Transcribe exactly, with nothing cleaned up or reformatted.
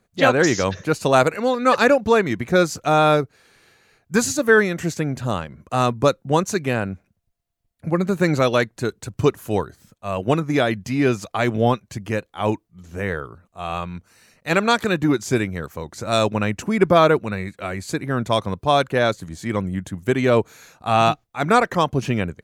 Yeah, there you go. Just to laugh at it. Well, no, I don't blame you because uh, this is a very interesting time. Uh, but once again, one of the things I like to, to put forth, uh, one of the ideas I want to get out there, um, and I'm not going to do it sitting here, folks. Uh, when I tweet about it, when I, I sit here and talk on the podcast, if you see it on the YouTube video, uh, I'm not accomplishing anything.